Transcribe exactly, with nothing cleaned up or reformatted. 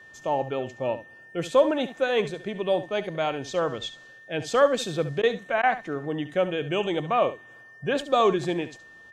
install bilge pump. There's so many things that people don't think about in service. And service is a big factor when you come to building a boat. This boat is in its